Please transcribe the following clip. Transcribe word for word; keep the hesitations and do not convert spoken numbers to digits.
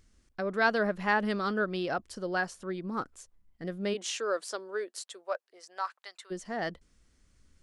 I would rather have had him under me up to the last three months, and have made sure of some roots to what is knocked into his head.